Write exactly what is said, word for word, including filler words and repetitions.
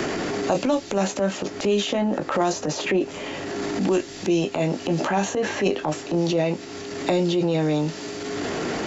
A blockbuster flotation across the street would be an impressive feat of engineering.